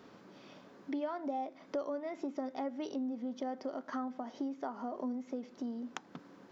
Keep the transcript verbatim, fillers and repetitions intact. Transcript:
Beyond that, the onus is on every individual to account for his or her own safety.